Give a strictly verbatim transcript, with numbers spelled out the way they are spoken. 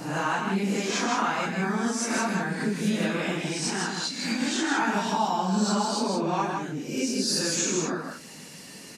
that if they tried, Maryland's governor could veto any attempt. Commissioner Ida Hall, who is also a Washington, isn't so sure.